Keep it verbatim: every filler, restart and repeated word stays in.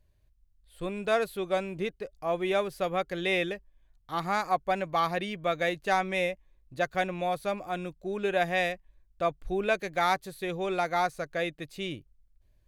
सुन्दर सुगन्धित अवयवसभक लेल, अहाँ अपन बाहरी बगैचामे जखन मौसम अनुकूल रहय तँ फूलक गाछ सेहो लगा सकैत छी।